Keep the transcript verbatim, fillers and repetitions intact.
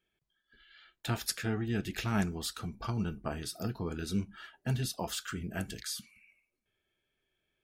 Tuft's career decline was compounded by his alcoholism and his off-screen antics.